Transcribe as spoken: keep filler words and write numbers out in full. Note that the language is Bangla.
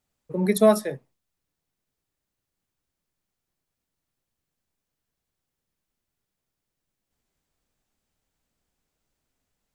এরকম কিছু আছে?